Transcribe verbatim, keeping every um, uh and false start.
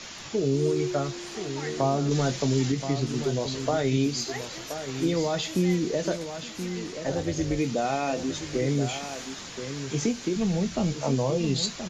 única, fala de uma época muito difícil do nosso país, e eu acho que essa, essa visibilidade, os prêmios, incentiva muito a, a nós